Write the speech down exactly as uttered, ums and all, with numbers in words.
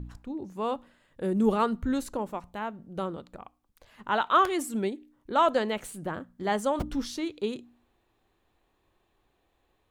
partout va euh, nous rendre plus confortables dans notre corps. Alors, en résumé, lors d'un accident, la zone touchée est